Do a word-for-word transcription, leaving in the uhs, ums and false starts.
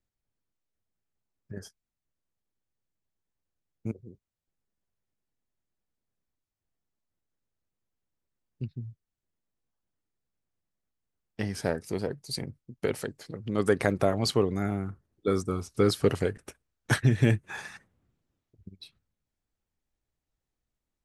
Es- Ujú, ujú. Exacto, exacto, sí. Perfecto. Nos decantamos por una, los dos. Entonces, perfecto.